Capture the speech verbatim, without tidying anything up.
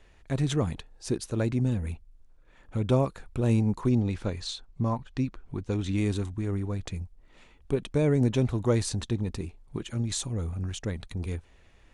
At his right sits the Lady Mary, her dark, plain, queenly face marked deep with those years of weary waiting, but bearing the gentle grace and dignity which only sorrow and restraint can give.